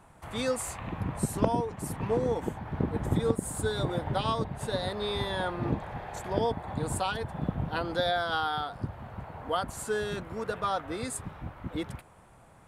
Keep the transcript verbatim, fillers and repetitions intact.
feels so smooth. It feels uh, without any um, slope inside, and uh, what's uh, good about this, it